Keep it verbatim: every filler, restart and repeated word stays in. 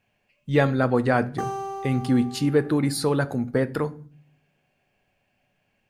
Jam la vojaĝo, en kiu ŝi veturis sola kun Petro?